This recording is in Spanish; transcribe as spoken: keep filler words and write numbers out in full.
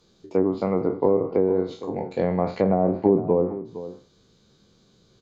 ¿Te gustan los deportes? Como que más que nada el fútbol.